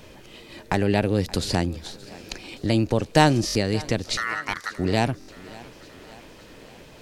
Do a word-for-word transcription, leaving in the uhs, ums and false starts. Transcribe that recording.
a lo largo de estos años. La importancia de este archivo particular